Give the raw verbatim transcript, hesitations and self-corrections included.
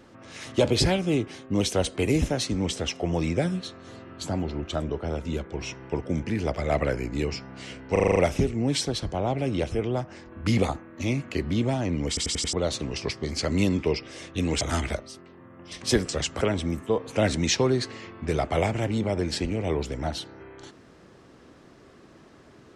Y a pesar de nuestras perezas y nuestras comodidades, estamos luchando cada día por, por cumplir la palabra de Dios, por hacer nuestra esa palabra y hacerla viva, ¿eh? que viva en nuestras obras, en nuestros pensamientos, en nuestras palabras. Ser transmisores de la palabra viva del Señor a los demás.